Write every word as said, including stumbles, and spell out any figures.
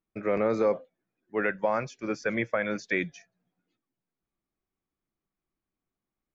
and runners-up would advance to the semi-final stage.